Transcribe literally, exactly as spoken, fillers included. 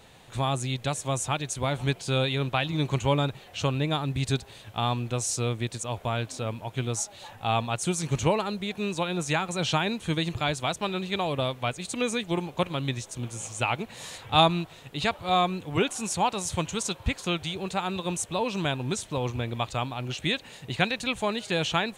quasi das, was H T C Vive mit äh, ihren beiliegenden Controllern schon länger anbietet. Ähm, das äh, wird jetzt auch bald ähm, Oculus ähm, als zusätzlichen Controller anbieten. Soll Ende des Jahres erscheinen. Für welchen Preis weiß man noch nicht genau, oder weiß ich zumindest nicht. Wurde, konnte man mir nicht zumindest sagen. Ähm, ich habe ähm, Wilson Sword, das ist von Twisted Pixel, die unter anderem Splosion Man und Miss Splosion Man gemacht haben, angespielt. Ich kannte den Titel vorher nicht. Der erscheint